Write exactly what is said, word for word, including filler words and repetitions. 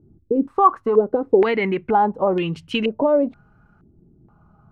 A fox dey waka for where dem dey plant orange till e come reach